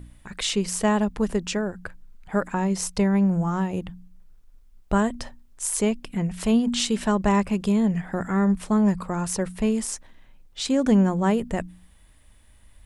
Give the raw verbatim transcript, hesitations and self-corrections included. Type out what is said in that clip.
Akshi sat up with a jerk, her eyes staring wide. But, sick and faint, she fell back again, her arm flung across her face, shielding the light that